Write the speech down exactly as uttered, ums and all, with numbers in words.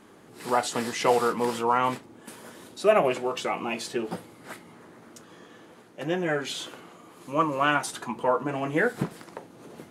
rest on your shoulder, it moves around. So that always works out nice too. And then there's one last compartment on here.